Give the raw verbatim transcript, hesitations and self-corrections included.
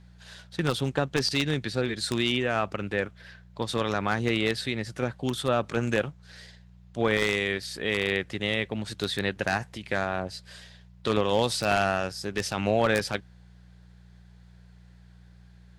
Sí, no, es un campesino y empieza a vivir su vida, a aprender cosas sobre la magia y eso, y en ese transcurso de aprender, pues eh, tiene como situaciones drásticas, dolorosas, desamores,